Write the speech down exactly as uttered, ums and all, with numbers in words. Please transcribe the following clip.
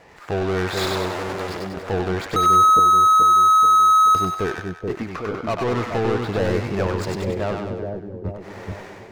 folders, folders, folders, folders, folders, folders. If you put upload a folder today, you know it's two thousand.